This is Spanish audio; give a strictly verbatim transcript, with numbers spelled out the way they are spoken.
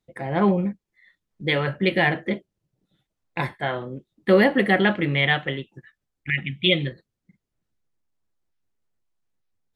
cada una, debo explicarte hasta dónde. Te voy a explicar la primera película, para que entiendas.